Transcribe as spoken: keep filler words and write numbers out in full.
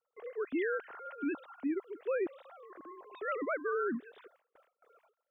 We're here in this beautiful place, surrounded by birds.